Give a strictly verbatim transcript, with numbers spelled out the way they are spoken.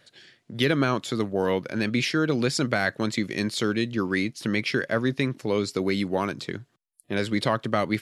Get them out to the world, and then be sure to listen back once you've inserted your reads to make sure everything flows the way you want it to. And as we talked about before,